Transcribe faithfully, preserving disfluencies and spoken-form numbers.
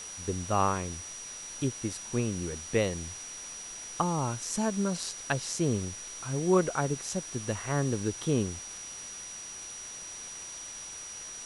been thine, if this queen you had been. Ah, sad must I sing, I would I'd accepted the hand of the king.